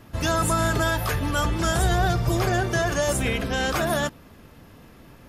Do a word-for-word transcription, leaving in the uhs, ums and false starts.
ಗಮನ ನಮ್ಮ ಪುರಂದರ ವಿಠಲ